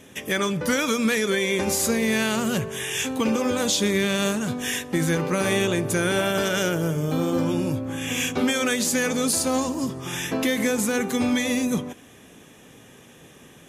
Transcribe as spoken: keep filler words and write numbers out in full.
Eu não tive medo em ensaiar. Quando lá chegar, dizer pra ele então: meu nascer do sol, quer casar comigo?